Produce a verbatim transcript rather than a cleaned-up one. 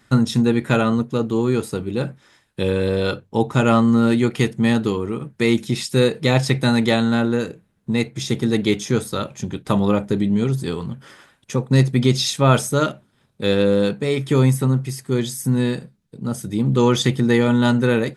İnsan içinde bir karanlıkla doğuyorsa bile e, o karanlığı yok etmeye doğru. Belki işte gerçekten de genlerle net bir şekilde geçiyorsa, çünkü tam olarak da bilmiyoruz ya onu. Çok net bir geçiş varsa e, belki o insanın psikolojisini nasıl diyeyim doğru şekilde yönlendirerek